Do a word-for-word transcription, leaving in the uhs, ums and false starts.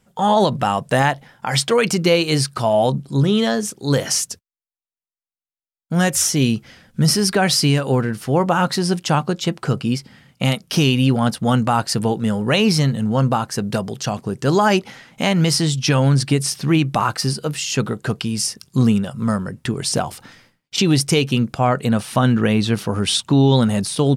all about that. Our story today is called Lena's List. Let's see. Missus Garcia ordered four boxes of chocolate chip cookies. Aunt Katie wants one box of oatmeal raisin and one box of double chocolate delight. And Missus Jones gets three boxes of sugar cookies, Lena murmured to herself. She was taking part in a fundraiser for her school and had sold